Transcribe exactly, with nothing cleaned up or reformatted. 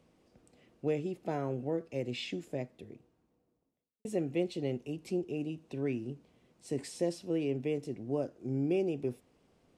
where he found work at a shoe factory. His invention in eighteen eighty-three successfully invented what many before